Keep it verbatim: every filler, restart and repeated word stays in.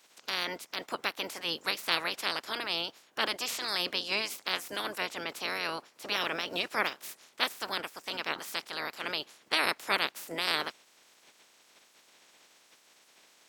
and, and put back into the resale retail economy, but additionally be used as non-virgin material to be able to make new products. That's the wonderful thing about the circular economy. There are products now that